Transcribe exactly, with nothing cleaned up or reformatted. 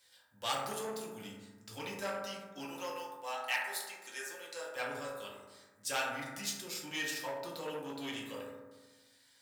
বাদ্যযন্ত্রগুলি ধ্বনিতাত্ত্বিক অনুরণক বা acoustic resonator ব্যবহার করে, যা নির্দিষ্ট সুরের শব্দ তরঙ্গ তৈরি করে।